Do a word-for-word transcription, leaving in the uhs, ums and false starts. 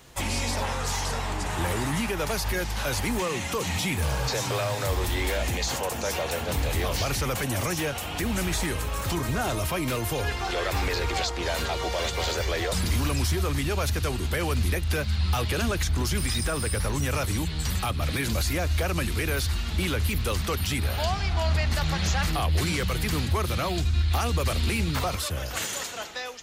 L'Eurolliga de bàsquet es viu al Tot Gira. Sembla una Eurolliga més forta que els anys anteriors. El Barça de Penyarroia té una missió: tornar a la Final Four. Hi haurà més equips aspirant a ocupar les places de play-off. Viu l'emoció del millor bàsquet europeu en directe al canal exclusiu digital de Catalunya Ràdio amb Ernest Macià, Carme Lloberes i l'equip del Tot Gira. Molt i molt ben defensat. Avui, a partir d'un quart de nou, Alba Berlín, Barça.